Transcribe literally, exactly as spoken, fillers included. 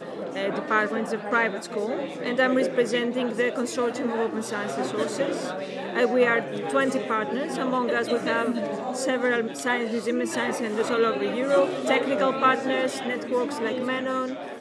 Uh, department is a private school, and I'm representing the consortium of Open Science Resources. Uh, we are twenty partners. Among us we have several science museums and science centers all over Europe, technical partners, networks like Menon,